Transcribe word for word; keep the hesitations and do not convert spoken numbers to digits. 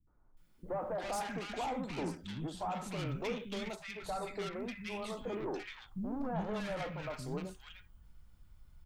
Se eu acertasse quase tudo. De fato, tem dois temas que ficaram pendentes no ano anterior. Um é a remuneração da folha,